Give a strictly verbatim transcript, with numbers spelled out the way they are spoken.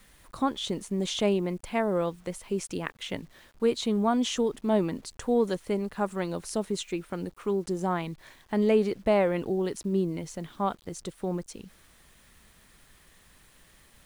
conscience in the shame and terror of this hasty action, which in one short moment tore the thin covering of sophistry from the cruel design, and laid it bare in all its meanness and heartless deformity.